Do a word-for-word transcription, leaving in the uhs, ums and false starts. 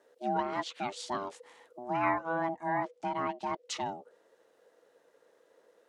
You ask yourself, where on earth did I get to?